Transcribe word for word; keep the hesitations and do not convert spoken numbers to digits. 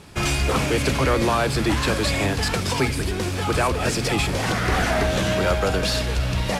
We have to put our lives into each other's hands completely, without hesitation. We are brothers.